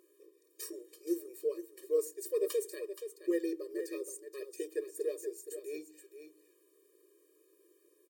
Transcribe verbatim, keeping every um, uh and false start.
to moving forward, because it's for the first time where labor matters are taken serious today.